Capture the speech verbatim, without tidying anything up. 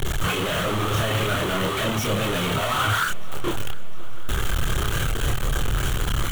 que ya todo el mundo sabe que Latinoamérica ni siempre nadie trabaja.